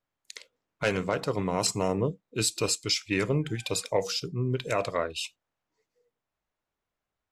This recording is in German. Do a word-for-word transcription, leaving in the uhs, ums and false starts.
Eine weitere Maßnahme ist das Beschweren durch das Aufschütten mit Erdreich.